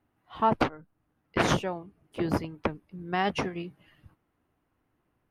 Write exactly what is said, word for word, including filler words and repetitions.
Hathor is shown using the imagery